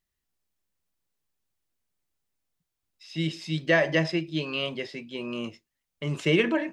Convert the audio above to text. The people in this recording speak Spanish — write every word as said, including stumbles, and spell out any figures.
Sí, sí, ya ya sé quién es, ya sé quién es. ¿En serio el barrio